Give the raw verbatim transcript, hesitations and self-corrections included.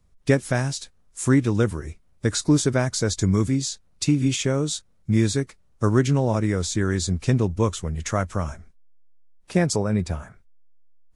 Get fast, free delivery, exclusive access to movies, T V shows, music, original audio series and Kindle books when you try Prime. Cancel anytime.